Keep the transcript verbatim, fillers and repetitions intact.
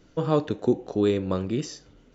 know how to cook Kuih Manggis?